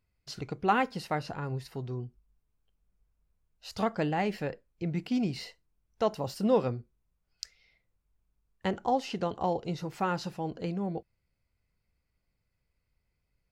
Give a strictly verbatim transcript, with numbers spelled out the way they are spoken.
menselijke plaatjes waar ze aan moest voldoen. Strakke lijven in bikinis, dat was de norm. En als je dan al in zo'n fase van enorme